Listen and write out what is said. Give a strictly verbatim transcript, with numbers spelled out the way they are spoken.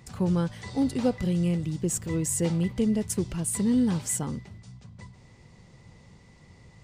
Kummer und überbringe Liebesgrüße mit dem dazu passenden Love Song.